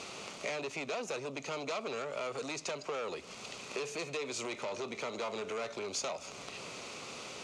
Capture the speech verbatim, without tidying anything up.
And if he does that, he'll become governor, uh, at least temporarily. If, if Davis is recalled, he'll become governor directly himself.